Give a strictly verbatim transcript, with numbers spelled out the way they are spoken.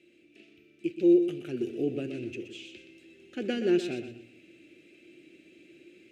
Ito ang kalooban ng Diyos. Kadalasan,